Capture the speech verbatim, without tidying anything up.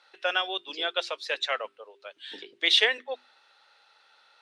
ना वो दुनिया का सबसे अच्छा डॉक्टर होता है। पेशेंट को